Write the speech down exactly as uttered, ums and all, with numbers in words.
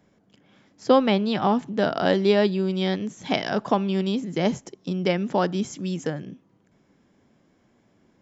so many of the earlier unions had a communist zest in them for this reason